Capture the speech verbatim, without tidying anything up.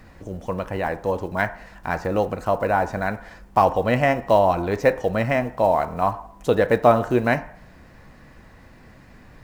คุมคนมาขยายตัวถูกไหมอ่าเชื้อโรคมันเข้าไปได้ฉะนั้นเป่าผมให้แห้งก่อนหรือเช็ดผมให้แห้งก่อนเนาะส่วนใหญ่เป็นตอนกลางคืนไหม